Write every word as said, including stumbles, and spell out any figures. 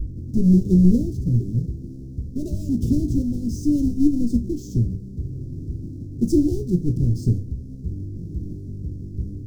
in, in warfare when I encounter my sin even as a Christian. It's illogical, Paul said.